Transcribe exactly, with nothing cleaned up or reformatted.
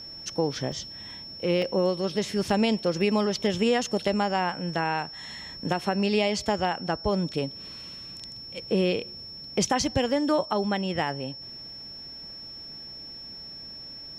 cousas. Eh, o dos desfiuzamentos, vímolo estes días co tema da, da, da familia esta da, da Ponte. Eh, estáse perdendo a humanidade.